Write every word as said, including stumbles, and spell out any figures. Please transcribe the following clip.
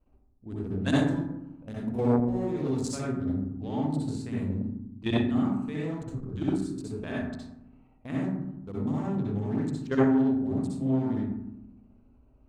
with the mental and corporeal excitement long sustained did not fail to produce its effect, and the mind of Maurice Gerald once more re-